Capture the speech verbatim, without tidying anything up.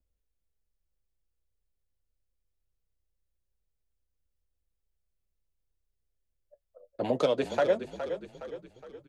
طب ممكن اضيف حاجه؟